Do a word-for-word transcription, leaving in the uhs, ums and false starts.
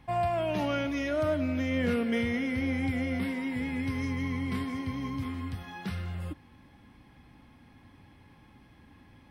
When you're near me.